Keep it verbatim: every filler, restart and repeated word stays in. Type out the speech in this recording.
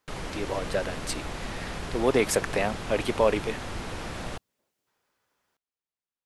ये बहुत ज़्यादा अच्छी, तो वो देख सकते हैं आप हर की पौड़ी पे।